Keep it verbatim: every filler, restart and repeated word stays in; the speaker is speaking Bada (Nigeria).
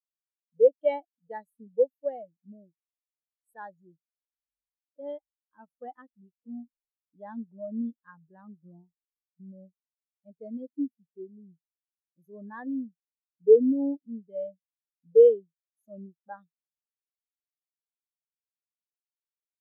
beke jasi bofue mo saji ke afue akpiku yang glon ni ablan glon no entenefi titeli nzonali benu nde be sonikpa.